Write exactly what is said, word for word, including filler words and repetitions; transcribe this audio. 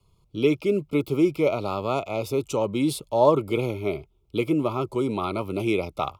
لیکن پرتھوی کے علاوہ ایسے چوبیس اور گرہ ہیں لیکن وہاں کوئی مانو نہیں رہتا۔